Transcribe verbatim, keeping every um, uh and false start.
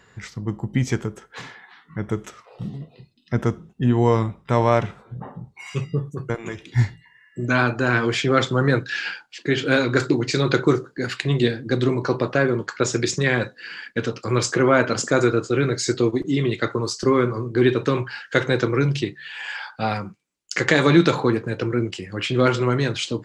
чтобы купить этот, этот, этот его товар ценный. Да, да, очень важный момент. Бхактивинода Такур в книге Гадрума Калпатави он как раз объясняет этот, он раскрывает, рассказывает этот рынок святого имени, как он устроен. Он говорит о том, как на этом рынке, какая валюта ходит на этом рынке. Очень важный момент, чтобы